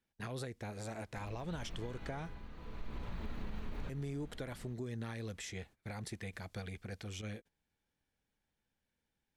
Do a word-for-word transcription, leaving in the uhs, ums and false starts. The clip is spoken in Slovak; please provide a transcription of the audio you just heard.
naozaj tá, tá hlavná štvorka Emiu, ktorá funguje najlepšie v rámci tej kapely, pretože